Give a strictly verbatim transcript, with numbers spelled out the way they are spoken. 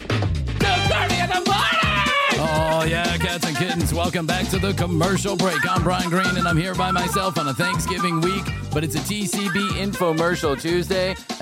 The Guardian of the Morning! Oh, yeah, cats and kittens. Welcome back to the commercial break. I'm Brian Green, and I'm here by myself on a Thanksgiving week, but it's a T C B Infomercial Tuesday.